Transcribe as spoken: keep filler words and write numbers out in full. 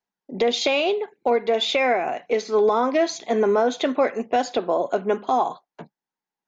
Dashain or Dussehra is the longest and the most important festival of Nepal.